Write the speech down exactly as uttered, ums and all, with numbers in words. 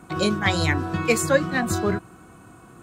en Miami, que estoy transformando